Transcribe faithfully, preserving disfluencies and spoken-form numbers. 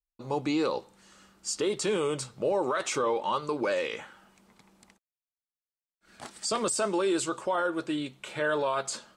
Mobile. Stay tuned, more retro on the way. Some assembly is required with the Care Lot